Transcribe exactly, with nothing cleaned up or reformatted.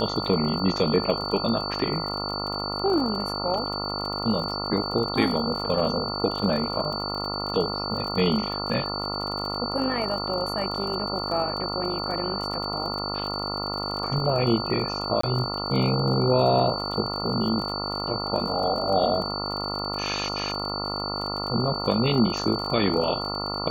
外に実は出たことがなくて。そうなんですか？そうなんです。旅行といえばもっぱらの国内がそうですね、メインですね。国内だと最近どこか旅行に行かれましたか？国内で最近はどこに行ったかな。なんか年に数回は